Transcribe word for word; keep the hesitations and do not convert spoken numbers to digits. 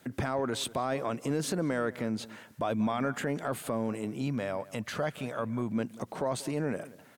power to spy on innocent Americans by monitoring our phone and email and tracking our movement across the internet.